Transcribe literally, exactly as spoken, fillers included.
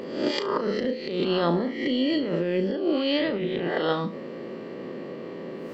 தெரியாம தீயில விழுந்து உயிரை விட்டுருக்கலாம்.